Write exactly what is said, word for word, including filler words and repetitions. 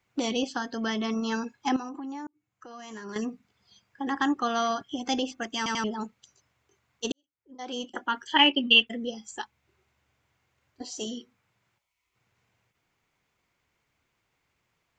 dari suatu badan yang emang punya kewenangan. Karena kan kalau ya tadi seperti yang yang bilang, jadi dari terpaksa itu jadi terbiasa. Itu sih.